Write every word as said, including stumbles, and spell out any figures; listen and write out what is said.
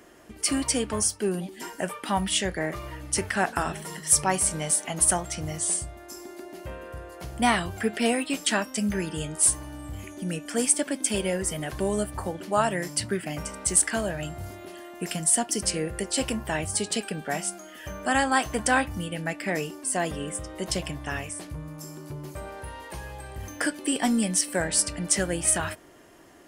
two tablespoons of palm sugar to cut off the spiciness and saltiness. Now prepare your chopped ingredients. You may place the potatoes in a bowl of cold water to prevent discoloring. You can substitute the chicken thighs to chicken breast, but I like the dark meat in my curry, so I used the chicken thighs. Cook the onions first until they soften.